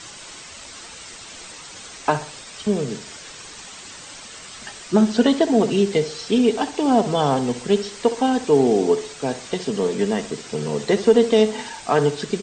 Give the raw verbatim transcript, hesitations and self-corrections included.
あ、そう。まあ、それでもいいですし、あとは、まあ、あの、クレジットカードを使って、そのユナイテッドの、で、それで、あの、次